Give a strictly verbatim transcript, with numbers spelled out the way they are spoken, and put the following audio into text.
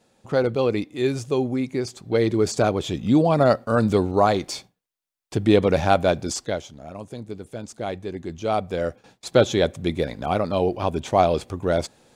Credibility is the weakest way to establish it. You want to earn the right to be able to have that discussion. I don't think the defense guy did a good job there, especially at the beginning. Now, I don't know how the trial has progressed.